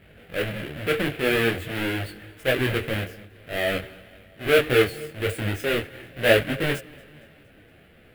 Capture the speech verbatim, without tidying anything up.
Uh, different periods use slightly different uh, goalposts just to be safe, but you can